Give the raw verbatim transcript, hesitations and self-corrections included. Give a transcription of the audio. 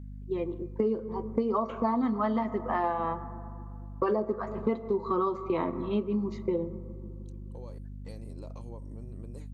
يعني هتبي اوف فعلا ولا هتبقى ولا هتبقى سافرت وخلاص؟ يعني هي دي المشكلة. هو يعني لا هو من من